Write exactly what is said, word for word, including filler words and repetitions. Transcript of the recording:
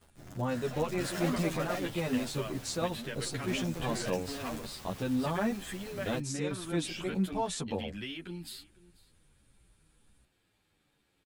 While the body has been taken up again is of itself a sufficient puzzle, but alive, that seems physically impossible.